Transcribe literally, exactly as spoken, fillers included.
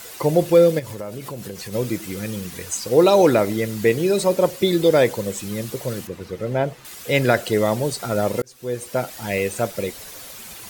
¿Cómo puedo mejorar mi comprensión auditiva en inglés? Hola, hola, bienvenidos a otra píldora de conocimiento con el profesor Hernán, en la que vamos a dar respuesta a esa pregunta.